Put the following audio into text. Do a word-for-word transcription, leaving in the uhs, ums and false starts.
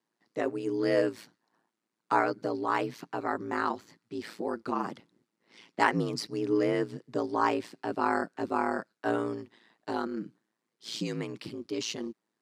that we live our the life of our mouth before God. That means we live the life of our of our own um, human condition